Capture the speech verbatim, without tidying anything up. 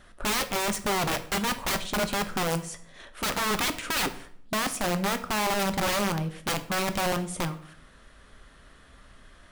Pray ask God whatever questions you please, for all the truth you see more clearly into my life than I do myself.